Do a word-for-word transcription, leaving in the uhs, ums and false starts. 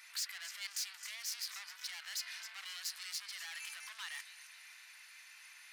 que defensin tesis rebutjades per l'Església jeràrquica, com ara